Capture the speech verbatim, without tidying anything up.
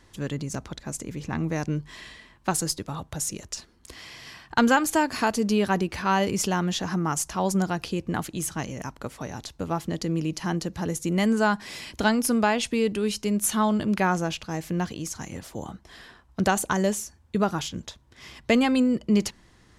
Würde dieser Podcast ewig lang werden. Was ist überhaupt passiert? Am Samstag hatte die radikal-islamische Hamas tausende Raketen auf Israel abgefeuert. Bewaffnete militante Palästinenser drangen zum Beispiel durch den Zaun im Gazastreifen nach Israel vor. Und das alles überraschend. Benjamin Netanyahu